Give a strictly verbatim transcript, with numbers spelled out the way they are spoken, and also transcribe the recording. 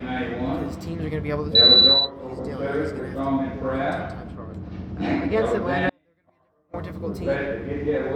His teams are going to be able to. He's dealing. He's going to have to. Against Atlanta, they're going to be a more difficult team.